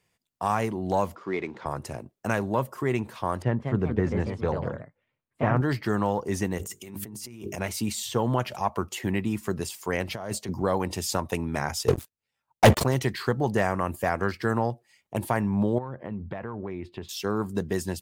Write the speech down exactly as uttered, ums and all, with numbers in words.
I love creating content, and I love creating content for the business builder. Founders Journal is in its infancy, and I see so much opportunity for this franchise to grow into something massive. I plan to triple down on Founders Journal and find more and better ways to serve the business